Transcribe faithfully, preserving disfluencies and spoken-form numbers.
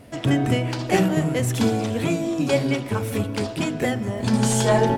T T R S qui rit, elle est graphique qui t'aime. Initial